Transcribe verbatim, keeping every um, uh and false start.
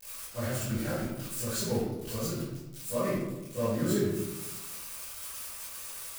I have to be happy, flexible, pleasant, funny, amusing.